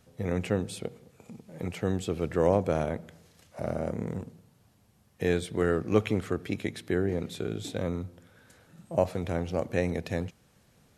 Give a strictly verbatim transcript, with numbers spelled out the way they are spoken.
You know, in terms of, in terms of a drawback, um, is we're looking for peak experiences and oftentimes not paying attention.